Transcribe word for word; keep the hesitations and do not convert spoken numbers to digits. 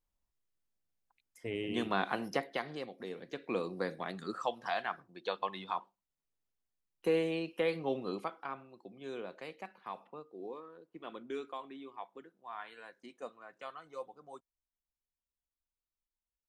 Thì nhưng mà anh chắc chắn với một điều là chất lượng về ngoại ngữ không thể nào bị cho con đi du học. Cái cái ngôn ngữ phát âm cũng như là cái cách học của khi mà mình đưa con đi du học ở nước ngoài là chỉ cần là cho nó vô một cái môi